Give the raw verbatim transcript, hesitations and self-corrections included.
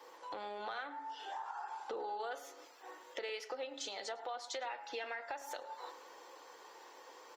Uma, duas, três correntinhas. Já posso tirar aqui a marcação.